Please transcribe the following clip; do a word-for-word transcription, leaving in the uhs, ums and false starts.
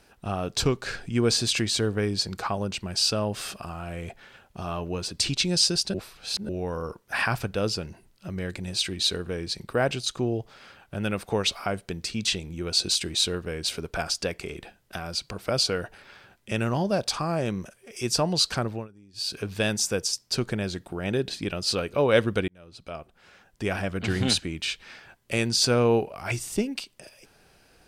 uh, took U S history surveys in college myself. I uh, was a teaching assistant for half a dozen American history surveys in graduate school. And then, of course, I've been teaching U S history surveys for the past decade as a professor. And in all that time, it's almost kind of one of these events that's taken as a granted. You know, it's like, oh, everybody knows about the I Have a Dream mm-hmm. speech. And so I think